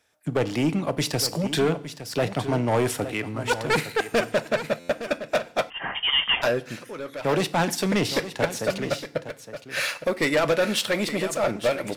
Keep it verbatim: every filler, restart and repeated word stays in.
überlegen, ob ich das Gute vielleicht nochmal neu vergeben möchte. Halten. Oder, ja, oder ich behalte es für mich, tatsächlich. tatsächlich. Okay, ja, aber dann strenge ich mich jetzt an. Weil,